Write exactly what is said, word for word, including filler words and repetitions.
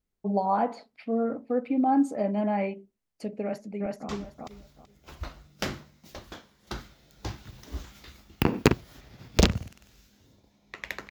a lot for, for a few months, and then I took the rest of the rest of the rest of the